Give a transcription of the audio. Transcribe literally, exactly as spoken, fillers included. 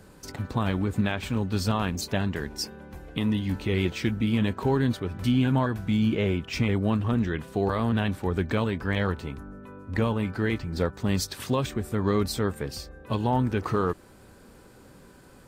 comply with national design standards. In the U K it should be in accordance with D M R B H A one oh four oh nine for the gully grating. Gully gratings are placed flush with the road surface, along the curb.